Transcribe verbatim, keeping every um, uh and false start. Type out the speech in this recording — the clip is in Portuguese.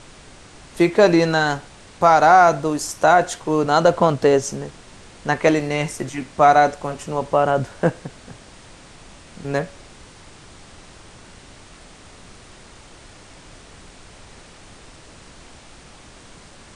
Fica ali na parado, estático, nada acontece, né? Naquela inércia de parado, continua parado, né?